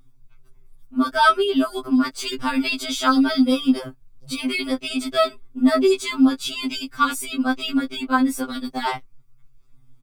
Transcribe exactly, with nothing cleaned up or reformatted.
मकामी लोग मच्छी फड़ने च शामल नेईं न, जेह्दे नतीजतन नदी च मच्छियें दी खासी मती मती बन्न सबन्नता ऐ।